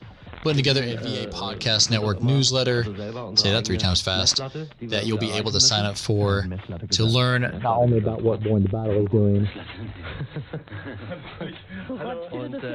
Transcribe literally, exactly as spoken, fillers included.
putting together a V A Podcast Network newsletter, say that three times fast, that you'll be able to sign up for to learn not only about what Born to Battle is doing,